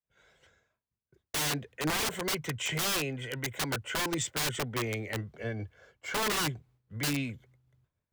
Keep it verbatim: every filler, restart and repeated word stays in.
And in order for me to change and become a truly spiritual being and, and truly be